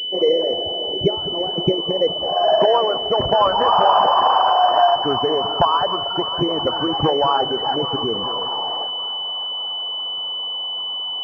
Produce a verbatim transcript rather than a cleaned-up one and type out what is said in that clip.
Young, the last eight minutes. Scoreless so far in this one. Because they were five of sixteen at the free throw line against Michigan.